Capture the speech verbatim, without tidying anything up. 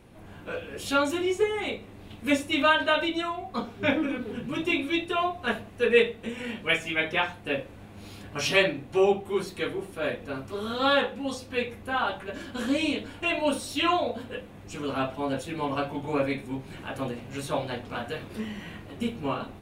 Euh, Champs-Élysées, Festival d'Avignon, Boutique Vuitton. Tenez, voici ma carte. J'aime beaucoup ce que vous faites, un très beau spectacle, rire, émotion. Je voudrais apprendre absolument le racogo avec vous. Attendez, je sors mon iPad. Dites-moi,